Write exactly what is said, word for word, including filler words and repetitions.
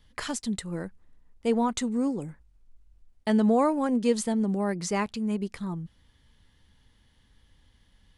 accustomed to her, they want to rule her. And the more one gives them, the more exacting they become.